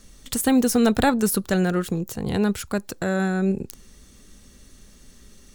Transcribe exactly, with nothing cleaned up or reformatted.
Czasami to są naprawdę subtelne różnice, nie? Na przykład yy,